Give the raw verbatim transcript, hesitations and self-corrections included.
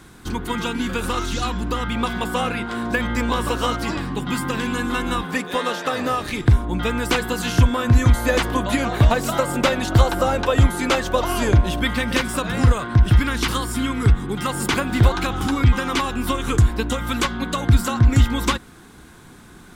Schmuck von Gianni Versace, Abu Dhabi, mach Masari, lenkt den Maserati. Doch bis dahin ein langer Weg voller Steine, Achi. Und wenn es heißt, dass ich schon meine Jungs hier explodieren, heißt es, dass in deine Straße ein paar Jungs hineinspazieren. Ich bin kein Gangster, Bruder, ich bin ein Straßenjunge. Und lass es brennen wie Wodka pur in deiner Magensäure. Der Teufel lockt mit Auge, sagt mir, ich muss weiter.